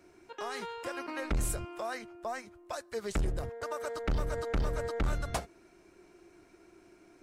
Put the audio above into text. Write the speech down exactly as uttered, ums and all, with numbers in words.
Ay, quero que delícia. Vai, vai, vai, pervertida. Toma gato, toma gato, toma gato, toma gato.